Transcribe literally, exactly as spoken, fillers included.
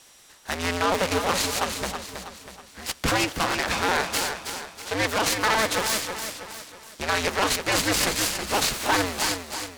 and you know that you've lost something. It's painful and it hurts. So you've lost marriages. You know, you've lost businesses, you've lost friends.